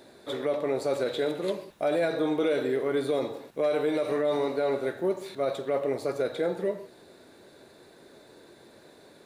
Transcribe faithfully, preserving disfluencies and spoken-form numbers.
Vreau până în stația Centru. Alea Dumbrăvii, Orizont, va reveni la programul de anul trecut, va circula până în stația Centru.